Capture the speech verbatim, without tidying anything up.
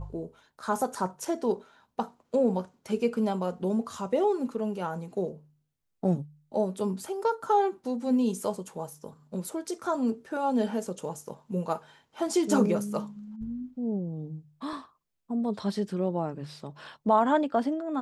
같고 가사 자체도 막, 어, 막 되게 그냥 막 너무 가벼운 그런 게 아니고 어. 어, 좀 생각할 부분이 있어서 좋았어. 어, 솔직한 표현을 해서 좋았어. 뭔가 현실적이었어. 음. 헉, 한번 다시 들어봐야겠어. 말하니까 생각나.